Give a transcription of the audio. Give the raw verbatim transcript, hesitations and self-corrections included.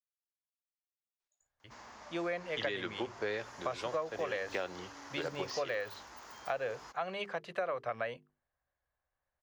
U N academy, Basugaon college, बिजनि college आरो आंनि खाथिथाराव थानाय